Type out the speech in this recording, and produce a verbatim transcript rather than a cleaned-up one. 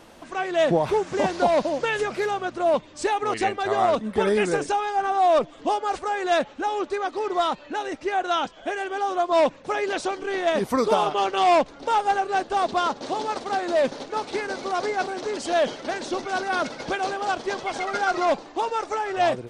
Fraile wow. cumpliendo medio kilómetro, se abrocha bien, el maillot porque se sabe ganador. Omar Fraile, la última curva, la de izquierdas en el velódromo. Fraile sonríe, disfruta. ¿Cómo no? Va a ganar la etapa. Omar Fraile no quiere todavía rendirse en su pedalear, pero le va a dar tiempo a saborearlo. Omar Fraile. Madre.